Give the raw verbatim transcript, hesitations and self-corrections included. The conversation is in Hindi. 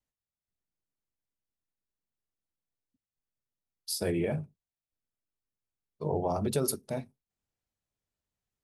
सही है। तो वहां भी चल सकते हैं।